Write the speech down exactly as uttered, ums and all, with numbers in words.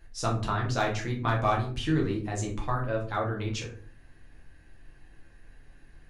Sometimes I treat my body purely as a part of outer nature.